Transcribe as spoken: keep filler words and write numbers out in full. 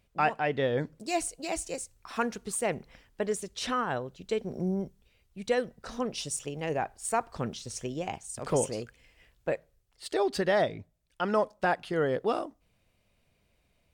I, I do. Yes, yes, yes, one hundred percent. But as a child, you didn't, you don't consciously know that. Subconsciously, yes, obviously. Of course. But still today, I'm not that curious. Well,